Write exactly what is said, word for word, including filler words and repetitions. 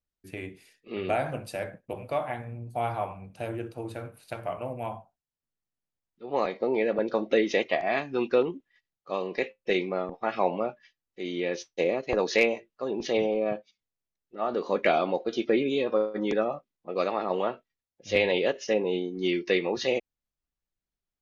thì Ừ, bán mình sẽ cũng có ăn hoa hồng theo doanh thu sản, sản phẩm đúng không? đúng rồi, có nghĩa là bên công ty sẽ trả lương cứng, còn cái tiền mà hoa hồng á thì ờ, sẽ theo đầu xe, có những xe nó được hỗ trợ một cái chi phí bao nhiêu đó mà gọi là hoa hồng á, Ừ. xe này ít xe này nhiều tùy mẫu xe.